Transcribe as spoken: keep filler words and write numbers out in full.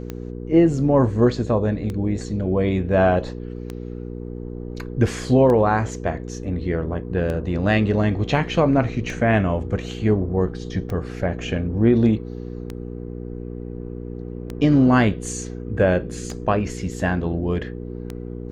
is more versatile than Egoist in a way that the floral aspects in here, like the the ylang ylang, which actually I'm not a huge fan of, but here works to perfection, really enlights that spicy sandalwood.